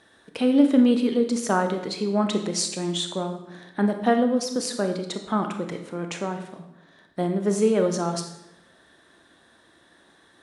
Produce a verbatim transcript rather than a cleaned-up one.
The Caliph immediately decided that he wanted this strange scroll, and the peddler was persuaded to part with it for a trifle. Then the vizier was asked,